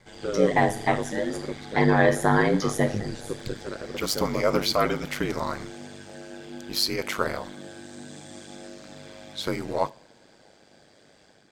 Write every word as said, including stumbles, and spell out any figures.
do as X's and are assigned to segments. Just on the other side of the tree line, you see a trail. So you walk